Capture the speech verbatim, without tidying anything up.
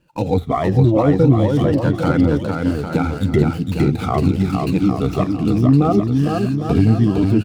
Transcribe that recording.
auch aus Waisenhäusern, weil vielleicht da keine, keine ja, Identität haben, die haben, die sagen, niemand, bringen sie russisch